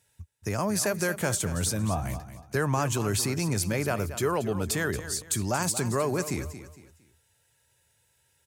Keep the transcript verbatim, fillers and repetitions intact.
They always have their customers in mind. Their modular seating is made out of durable materials to last and grow with you.